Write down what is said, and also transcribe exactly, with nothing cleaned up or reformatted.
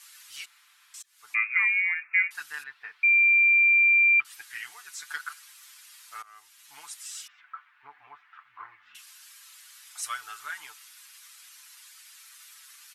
Собственно, переводится как э, мост сисек, ну, мост груди. Свое название